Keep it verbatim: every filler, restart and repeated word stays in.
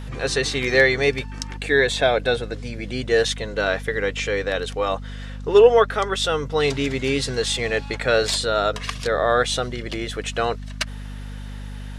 S A C D there. You may be curious how it does with a D V D disc, and uh, I figured I'd show you that as well. A little more cumbersome playing D V Ds in this unit because uh, there are some D V Ds which don't